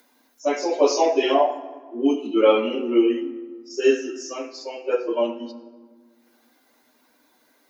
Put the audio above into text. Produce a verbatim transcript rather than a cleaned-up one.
cinq cent soixante et un, route de la Montglerie, seize cinq cent quatre-vingt-dix.